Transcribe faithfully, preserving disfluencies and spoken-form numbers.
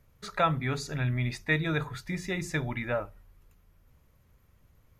cambios en el Ministerio de Justicia y Seguridad.